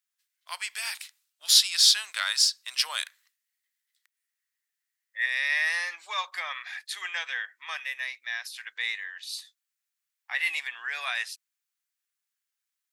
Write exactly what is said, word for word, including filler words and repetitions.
I'll be back. We'll see you soon, guys. Enjoy it. And welcome to another Monday Night Master Debaters. I didn't even realize